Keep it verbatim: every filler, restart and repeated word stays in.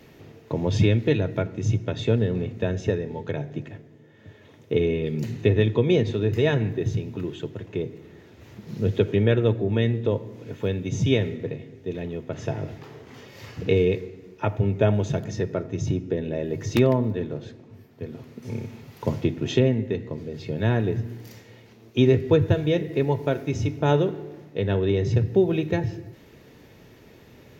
como siempre, la participación en una instancia democrática. Eh, desde el comienzo, desde antes incluso, porque nuestro primer documento fue en diciembre del año pasado. Eh, apuntamos a que se participe en la elección de los, de los constituyentes, convencionales, y después también hemos participado en audiencias públicas